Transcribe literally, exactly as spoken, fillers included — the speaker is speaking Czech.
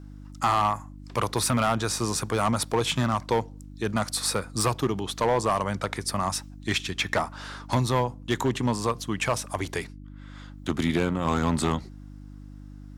A proto jsem rád, že se zase podíváme společně na to, jednak co se za tu dobu stalo, zároveň taky, co nás ještě čeká. Honzo, děkuji ti moc za svůj čas a vítej. Dobrý den, ahoj Honzo.